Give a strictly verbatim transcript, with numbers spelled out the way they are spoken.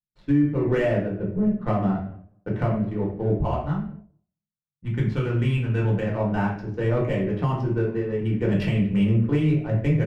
super rare that the breadcrumber becomes your full partner. You can sort of lean a little bit on that to say, okay, the chances that, that he's going to change meaningfully, I think, are